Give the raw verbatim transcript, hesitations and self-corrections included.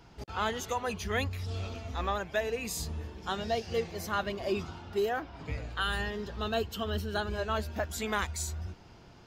I just got my drink. I'm having a Baileys. And my mate Luke is having a beer. beer. And my mate Thomas is having a nice Pepsi Max.